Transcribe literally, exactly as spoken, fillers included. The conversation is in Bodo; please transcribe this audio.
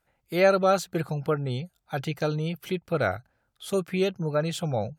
एयारबास बिरखंफोरनि आथिखालनि फ्लीटफोरा स'भियेट मुगानि समाव